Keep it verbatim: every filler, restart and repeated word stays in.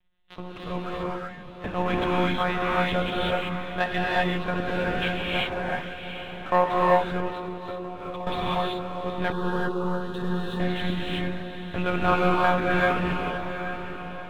And though not allowed to